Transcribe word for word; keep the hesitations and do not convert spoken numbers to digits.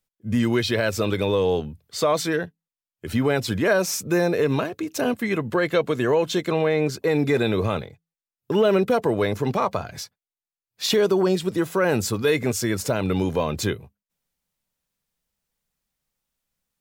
Do you wish you had something a little saucier? If you answered yes, then it might be time for you to break up with your old chicken wings and get a new honey. Lemon pepper wing from Popeyes. Share the wings with your friends so they can see it's time to move on too.